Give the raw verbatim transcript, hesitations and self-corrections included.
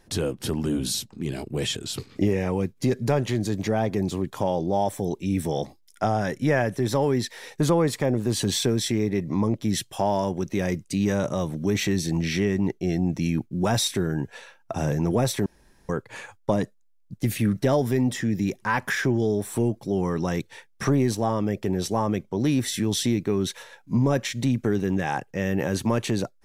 to to lose, you know, wishes. Yeah, what D- Dungeons and Dragons would call lawful evil. Uh, yeah, there's always there's always kind of this associated monkey's paw with the idea of wishes and jinn in the Western uh, in the Western work. But if you delve into the actual folklore, like pre-Islamic and Islamic beliefs, you'll see it goes much deeper than that. And as much as